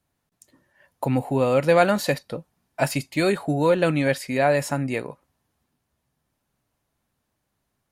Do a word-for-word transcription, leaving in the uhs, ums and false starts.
Como jugador de baloncesto, asistió y jugó en la Universidad de San Diego.